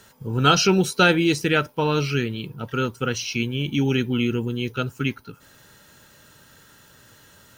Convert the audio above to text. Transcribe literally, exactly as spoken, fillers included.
В нашем Уставе есть ряд положений о предотвращении и урегулировании конфликтов.